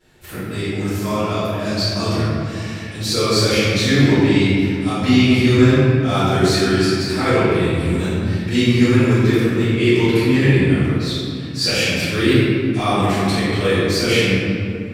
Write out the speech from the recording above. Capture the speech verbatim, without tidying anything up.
Differently, we're thought of as other. And so session two will be uh, Being Human. Uh, their series is titled Being Human. Being Human with differently abled community members. Session three, uh, which will take place, session